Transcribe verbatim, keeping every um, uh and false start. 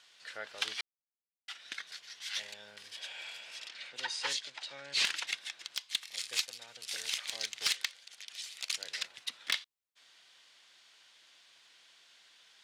crack all these. And for the sake of time, I'll get them out of their cardboard right now.